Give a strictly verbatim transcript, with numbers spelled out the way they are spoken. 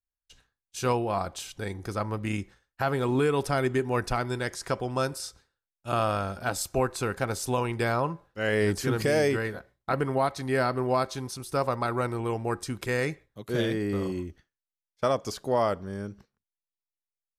show watch thing because I'm going to be having a little tiny bit more time the next couple months uh, as sports are kind of slowing down. Hey, it's two K. Gonna be great. I've been watching, yeah, I've been watching some stuff. I might run a little more two K. Okay. Hey. So. Shout out the squad, man.